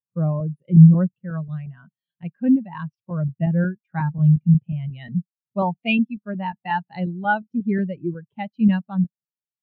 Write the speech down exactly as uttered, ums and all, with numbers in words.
crossroads in North Carolina. I couldn't have asked for a better traveling companion. Well, thank you for that, Beth. I love to hear that you were catching up on